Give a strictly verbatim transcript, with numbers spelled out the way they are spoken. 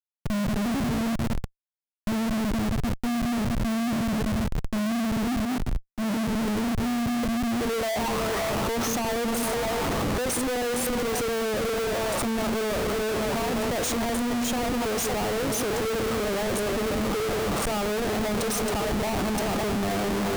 This was somewhat hard, but she hasn't shown those flowers, so it's really cool. Flower, and then just top that on top of the